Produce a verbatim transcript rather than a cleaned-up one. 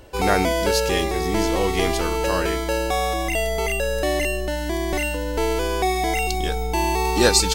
Not in this game, because these old games are retarded. Yeah. Yes,